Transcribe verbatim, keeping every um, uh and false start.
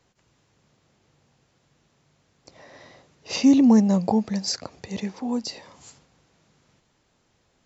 фильмы на гоблинском переводе